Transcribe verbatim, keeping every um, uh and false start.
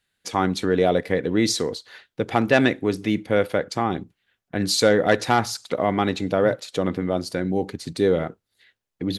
time to really allocate the resource. The pandemic was the perfect time. And so I tasked our managing director, Jonathan Van Stone Walker, to do it. It was